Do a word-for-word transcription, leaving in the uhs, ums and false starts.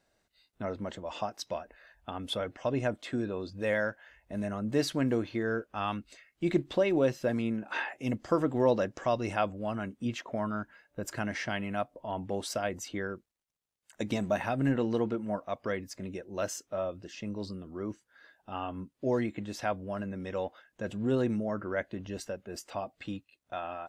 not as much of a hot spot. Um, so I'd probably have two of those there. And then on this window here, um, you could play with, I mean, in a perfect world, I'd probably have one on each corner that's kind of shining up on both sides here. Again, by having it a little bit more upright, it's going to get less of the shingles in the roof. Um, or you could just have one in the middle that's really more directed just at this top peak uh,